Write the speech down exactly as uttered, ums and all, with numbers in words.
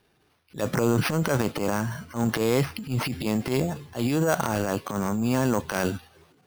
La producción cafetera, aunque es incipiente, ayuda a la economía local.